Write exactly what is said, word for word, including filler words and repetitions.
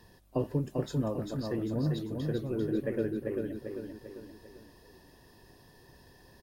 El fons personal de Mercè Llimona es conserva a la Biblioteca de Catalunya.